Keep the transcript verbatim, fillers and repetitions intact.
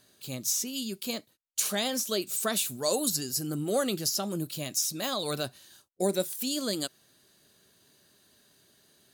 can't see. You can't translate fresh roses in the morning to someone who can't smell, or the or the feeling of